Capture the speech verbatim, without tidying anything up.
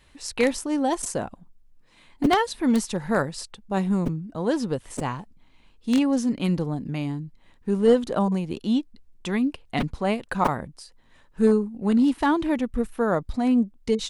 scarcely less so. And as for Mister Hurst, by whom Elizabeth sat, he was an indolent man, who lived only to eat, drink, and play at cards, who, when he found her to prefer a plain dish